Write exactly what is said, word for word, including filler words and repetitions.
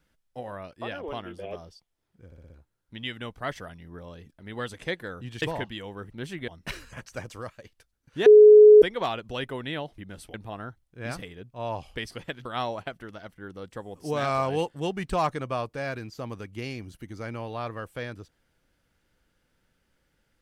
Or a, yeah, punter's the best. Yeah. I mean, you have no pressure on you, really. I mean, whereas a kicker, you just it fall. could be over Michigan. that's that's right. Yeah. Think about it. Blake O'Neal, he missed one punter. Yeah. He's hated. Oh, basically had to out after the after the trouble with the well, snap. Well, we'll we'll be talking about that in some of the games because I know a lot of our fans.